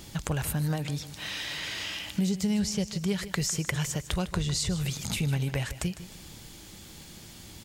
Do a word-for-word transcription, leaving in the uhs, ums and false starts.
pour la fin de ma vie. Mais je tenais aussi à te dire que c'est grâce à toi que je survis. Tu es ma liberté.